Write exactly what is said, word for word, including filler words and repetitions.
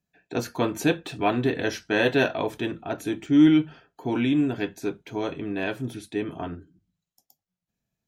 Das Konzept wandte er später auf den Acetylcholinerezeptor im Nervensystem an.